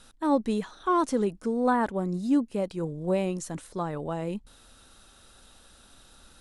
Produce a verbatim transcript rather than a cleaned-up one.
I'll be heartily glad when you get your wings and fly away.